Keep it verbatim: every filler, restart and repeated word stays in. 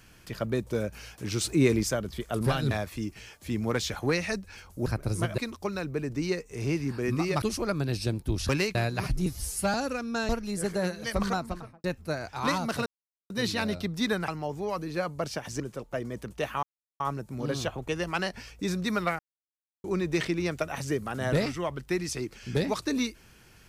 انتخابات جزئيه اللي صارت في المانيا في في مرشح واحد، ولكن قلنا البلديه هذه بلديه ما ولا ما نجمتوش الحديث صار، اما اللي زاد فما فما حاجات عاقله يعني كي بدينا على الموضوع ديجا برشا حزنت القائمات نتاعها عملت مرشح وكذا، معناها لازم ديما الشؤون الداخليه نتاع الاحزاب معناها الرجوع بالتالي صعيب. وقت اللي